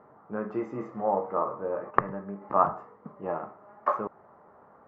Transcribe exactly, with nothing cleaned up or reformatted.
You know, J C is more about the academic part. Yeah. So